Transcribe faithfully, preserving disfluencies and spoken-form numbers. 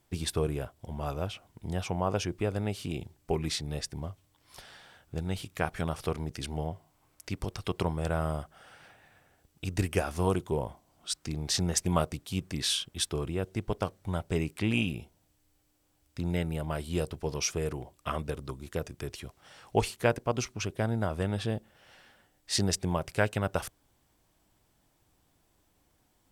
ιστορία ομάδας, μιας ομάδας η οποία δεν έχει πολύ συναίσθημα, δεν έχει κάποιον αυθορμητισμό, τίποτα το τρομερά ιντριγκαδόρικο στην συναισθηματική της ιστορία, τίποτα να περικλείει την έννοια μαγεία του ποδοσφαίρου, underdog ή κάτι τέτοιο. Όχι κάτι πάντως που σε κάνει να δένεσαι συναισθηματικά και να τα